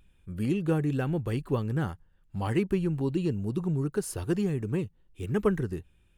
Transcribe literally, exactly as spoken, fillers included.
Wheel card இல்லாம bike வாங்குனா மழை பெய்யும் போது என் முதுகு முழுக்க சகதியாயிடுமே, என்ன பண்றது?